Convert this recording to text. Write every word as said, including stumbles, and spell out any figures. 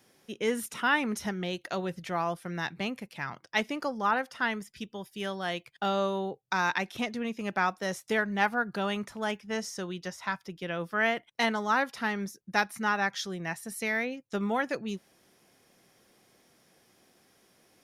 It is time to make a withdrawal from that bank account. I think a lot of times people feel like, oh, uh, I can't do anything about this. They're never going to like this, so we just have to get over it. And a lot of times that's not actually necessary. The more that we